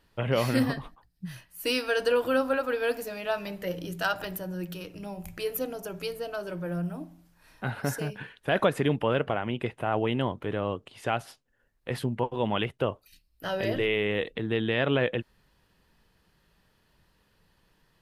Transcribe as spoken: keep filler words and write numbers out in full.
Pero no. Sí, pero te lo juro, fue lo primero que se me vino a la mente y estaba pensando de que no, piensa en otro, piensa en otro, pero no. No sé. ¿Sabes cuál sería un poder para mí que está bueno, pero quizás es un poco molesto? A El ver. de, el de leer la- el